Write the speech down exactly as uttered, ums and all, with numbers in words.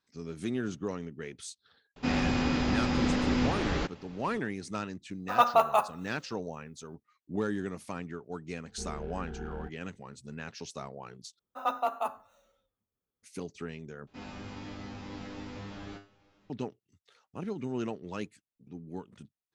So the vineyard is growing the grapes. And now it comes into the winery, but the winery is not into natural wines. So natural wines are where you're going to find your organic style wines or your organic wines, the natural style wines. Filtering their people don't a lot of people don't really don't like the word the